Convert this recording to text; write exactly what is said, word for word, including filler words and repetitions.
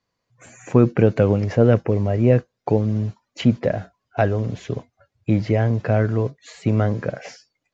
Fue protagonizada por María Conchita Alonso y Jean Carlo Simancas.